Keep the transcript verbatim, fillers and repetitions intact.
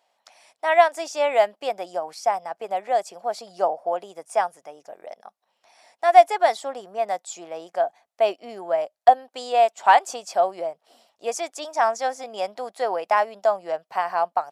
那让这些人变得友善啊，变得热情或是有活力的这样子的一个人哦。那在这本书里面呢，举了一个被誉为 N B A 传奇球员，也是经常就是年度最伟大运动员排行榜